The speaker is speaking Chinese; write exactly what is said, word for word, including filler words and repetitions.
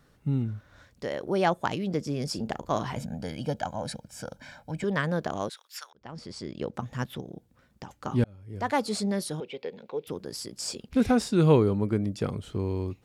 嗯，对，为要怀孕的这件事情祷告还是什么的一个祷告手册，我就拿那个祷告手册，我当时是有帮他做祷告， yeah, yeah. 大概就是那时候觉得能够做的事情。那他事后有没有跟你讲说